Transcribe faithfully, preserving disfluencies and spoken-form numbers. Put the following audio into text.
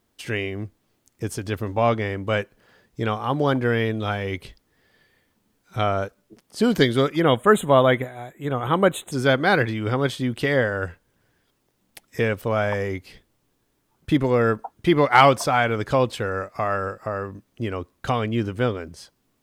stream, it's a different ballgame. But, you know, I'm wondering, like, uh, two things. Well, you know, first of all, like, uh, you know, how much does that matter to you? How much do you care if, like, people are people outside of the culture are are you know calling you the villains?